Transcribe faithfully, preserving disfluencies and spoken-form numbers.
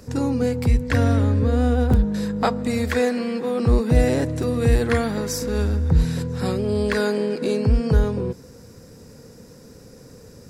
Tumekitama apiven bunuhe tuwe rasa hanggang inam